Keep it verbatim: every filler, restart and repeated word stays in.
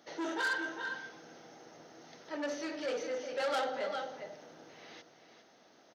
And the suitcase is still open.